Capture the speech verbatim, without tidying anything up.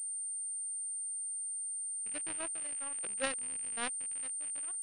Vous êtes toujours sur les ondes de Musimax sur neuf neuf zéro.